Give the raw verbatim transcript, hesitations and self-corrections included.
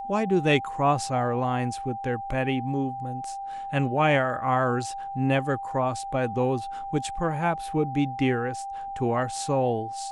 Why do they cross our lines with their petty movements, and why are ours never crossed by those which perhaps would be dearest to our souls?